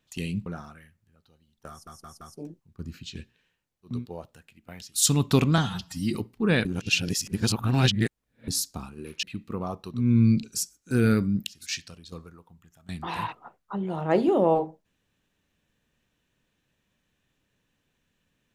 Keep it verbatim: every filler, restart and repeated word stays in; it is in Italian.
ti è incolare nella tua vita, sì. Un po' difficile. Dopo attacchi di panico sono tornati oppure lasciaresti le cose alle spalle, cioè più provato mm, ehm, sei riuscito a risolverlo completamente? Allora io